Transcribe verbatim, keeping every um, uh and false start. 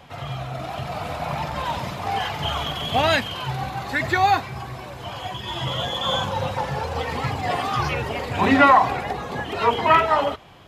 Five. Secure. Leader.